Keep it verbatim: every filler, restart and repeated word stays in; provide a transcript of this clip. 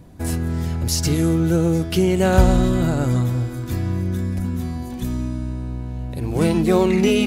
I'm still looking up, and when you're needing